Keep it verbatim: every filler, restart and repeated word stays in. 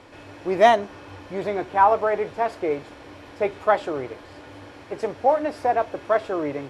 We then, using a calibrated test gauge, take pressure readings. It's important to set up the pressure reading